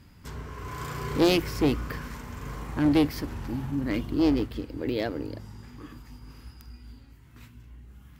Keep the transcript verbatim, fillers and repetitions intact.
एक से एक आप देख सकते हैं। राइट, ये देखिए, बढ़िया बढ़िया।